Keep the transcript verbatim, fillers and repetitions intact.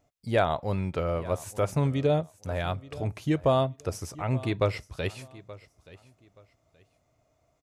Ja, und äh, was ist das nun wieder? Naja, trunkierbar, das ist Angebersprech.